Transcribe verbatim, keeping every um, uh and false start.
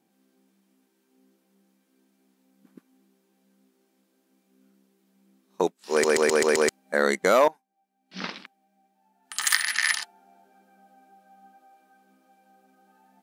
Hopefully, there we go.